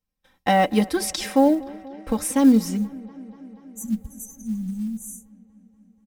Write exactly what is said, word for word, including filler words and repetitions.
Euh, il y a tout ce qu'il faut pour s'amuser.